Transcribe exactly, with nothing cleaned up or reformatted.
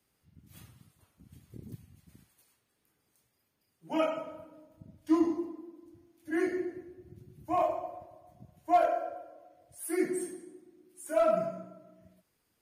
One, two, three, four, five, six, seven.